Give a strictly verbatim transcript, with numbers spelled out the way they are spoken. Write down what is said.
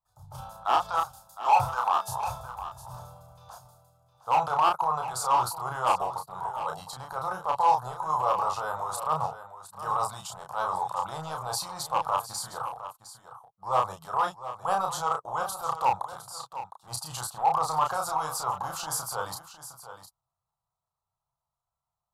Автор Дон ДеМарко. Дон ДеМарко написал историю об опытном руководителе, который попал в некую воображаемую страну, где в различные правила управления вносились поправки сверху. Главный герой – менеджер Уэбстер Томпкинс. Мистическим образом оказывается в бывшей социалистической